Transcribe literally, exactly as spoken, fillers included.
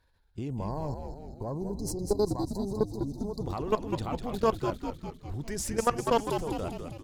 এ মা, কমিউনিটি সেন্টারের বাথরুমগুলো রীতিমতো ভালো রকম ঝাড়পোছ দরকার। ভূতের সিনেমার মতো অবস্থা।